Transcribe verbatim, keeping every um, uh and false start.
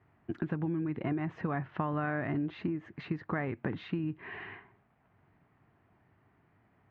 there's a woman with M S who I follow, and she's she's great, but she